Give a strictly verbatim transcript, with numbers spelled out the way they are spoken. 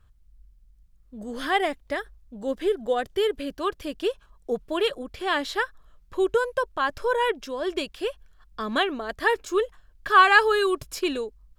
গুহার একটা গভীর গর্তের ভেতর থেকে ওপরে উঠে আসা ফুটন্ত পাথর আর জল দেখে আমার মাথার চুল খাড়া হয়ে উঠছিল!